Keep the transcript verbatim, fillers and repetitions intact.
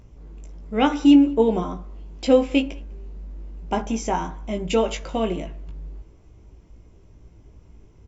Rahim Omar, Taufik Batisah and George Collyer.